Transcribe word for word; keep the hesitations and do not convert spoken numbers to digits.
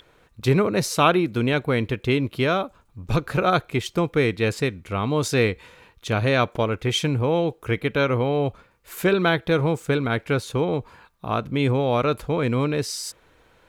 جنہوں نے ساری دنیا کو انٹرٹین کیا بکرا کشتوں پہ جیسے ڈراموں سے. چاہے آپ پولیٹیشین ہو, کرکٹر ہو, فلم ایکٹر ہو, فلم ایکٹریس ہو, آدمی ہو, عورت ہو, انہوں نے